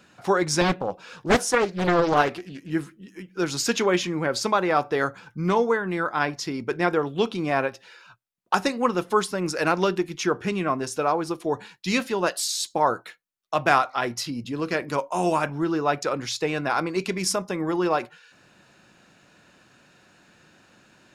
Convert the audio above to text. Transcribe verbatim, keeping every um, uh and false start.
For example, let's say, you know, like you've, you, there's a situation, you have somebody out there nowhere near I T, but now they're looking at it. I think one of the first things, and I'd love to get your opinion on this, that I always look for, do you feel that spark about I T? Do you look at it and go, oh, I'd really like to understand that? I mean, it could be something really like,